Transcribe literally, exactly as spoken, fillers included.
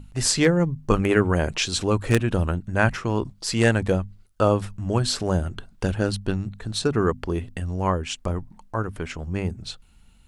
The Sierra Bonita Ranch is located on a natural ciénaga of moist land that has been considerably enlarged by artificial means.